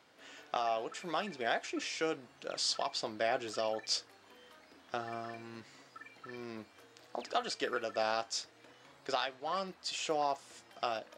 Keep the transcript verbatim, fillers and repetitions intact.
Uh, which reminds me, I actually should uh, swap some badges out. Um, hmm, I'll, I'll just get rid of that. Because I want to show off uh,